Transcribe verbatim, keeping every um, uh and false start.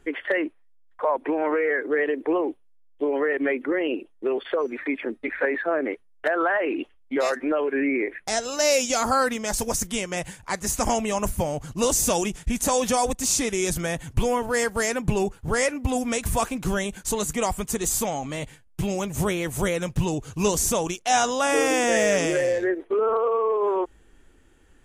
mixtape called Blue and Red, Red and Blue. Blue and Red Make Green. Lil Sody featuring Big Face Honey. L A, you already know what it is. L A, y'all heard him, man. So once again, man, I just the homie on the phone, Lil Sody. He told y'all what the shit is, man. Blue and Red, Red and Blue. Red and Blue make fucking green. So let's get off into this song, man. Blue and Red, Red and Blue. Lil Sody, L A. Red and Blue.